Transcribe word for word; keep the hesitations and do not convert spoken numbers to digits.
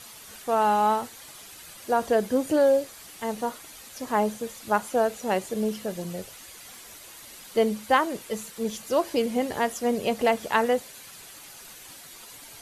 vor lauter Dussel einfach zu heißes Wasser, zu heiße Milch verwendet. Denn dann ist nicht so viel hin, als wenn ihr gleich alles